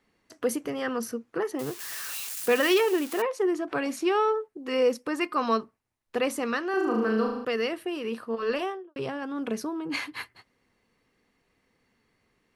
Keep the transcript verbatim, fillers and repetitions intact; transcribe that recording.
Pues sí teníamos su clase, ¿no? Pero ella literal se desapareció después de como tres semanas, nos mandó un P D F y dijo, léanlo y hagan un resumen.